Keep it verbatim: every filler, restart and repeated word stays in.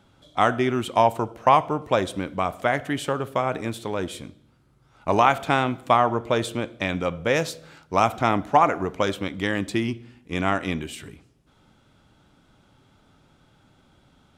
Our dealers offer proper placement by factory certified installation, a lifetime fire replacement, and the best lifetime product replacement guarantee in our industry.